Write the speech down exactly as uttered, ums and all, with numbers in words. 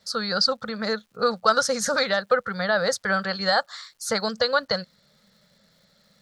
subió su primer, uh, cuando se hizo viral por primera vez, pero en realidad, según tengo entendido,